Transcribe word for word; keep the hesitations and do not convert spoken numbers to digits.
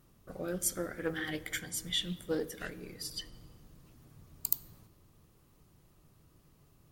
Oils or automatic transmission fluids are used.